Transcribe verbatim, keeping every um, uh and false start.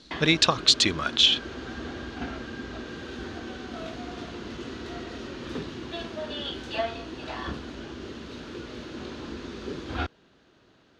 but he talks too much.